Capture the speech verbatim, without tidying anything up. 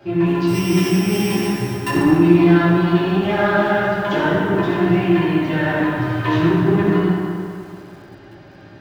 তুমি